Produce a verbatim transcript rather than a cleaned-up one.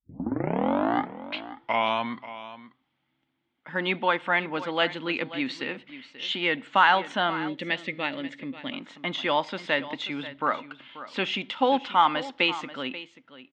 Um... Her new boyfriend was allegedly abusive. She had filed some domestic violence complaints, and she also said that she was broke. So she told Thomas basically,